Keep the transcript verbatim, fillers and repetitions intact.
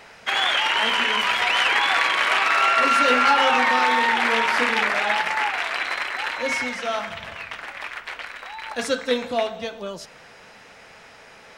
Thank you. I say hi to everybody in New York City tonight. This is uh, it's a thing called Get Well.